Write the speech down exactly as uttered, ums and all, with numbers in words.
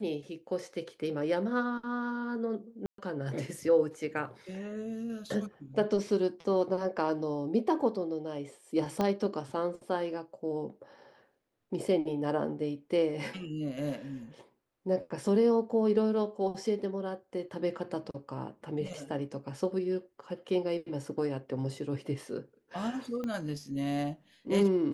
に引っ越してきて、今山の中なんですよ、お家が。ええ、そうなんだ。だとすると、なんかあの、見たことのない野菜とか山菜がこう、店に並んでいて、ええええええ。なんかそれをこういろいろこう教えてもらって食べ方とか試しええ。たりとか、そういう発見が今すごいあって面白いです。ああ、そうなんですね。うえ、ん。